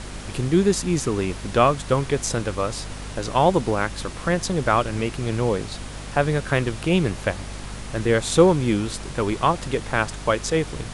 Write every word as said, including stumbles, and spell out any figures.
We can do this easily if the dogs don't get scent of us, as all the blacks are prancing about and making a noise, having a kind of game in fact, and they are so amused that we ought to get past quite safely.